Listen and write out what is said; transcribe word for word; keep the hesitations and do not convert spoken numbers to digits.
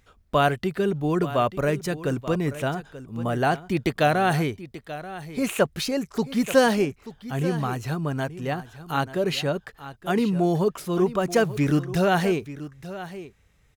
Particle board वापरायच्या कल्पनेचा मला तिटकारा आहे. हे सपशेल चुकीचं आहे आणि माझ्या मनातल्या आकर्षक आणि मोहक स्वरूपाच्या विरुद्ध आहे.